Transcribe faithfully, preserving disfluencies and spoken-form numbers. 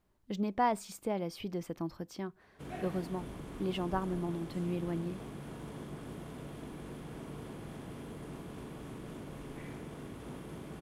Je n'ai pas assisté à la suite de cet entretien. Heureusement, les gendarmes m'en ont tenu éloigné.